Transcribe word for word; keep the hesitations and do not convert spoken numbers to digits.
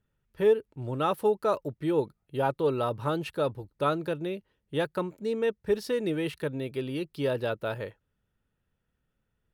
फिर, मुनाफ़ों का उपयोग या तो लाभांश का भुगतान करने या कंपनी में फिर से निवेश करने के लिए किया जाता है।